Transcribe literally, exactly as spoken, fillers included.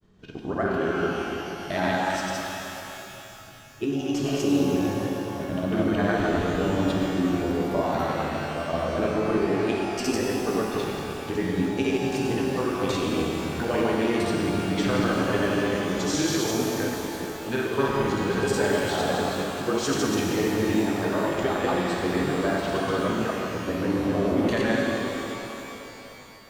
Record X eighteen. Number one, two, three, four, five. Number eighteen for giving me eighteen for eighteen. Going into the return and to system. And then the purpose of this exercise. For system to get me and I got values, they didn't ask for them. And then we can.